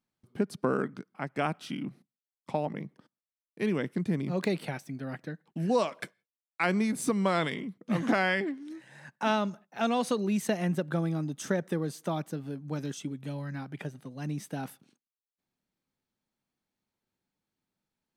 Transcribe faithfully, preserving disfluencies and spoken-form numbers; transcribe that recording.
Pittsburgh, I got you. Call me. Anyway, continue. Okay, casting director. Look, I need some money, okay? um, and also, Lisa ends up going on the trip. There was thoughts of whether she would go or not because of the Lenny stuff.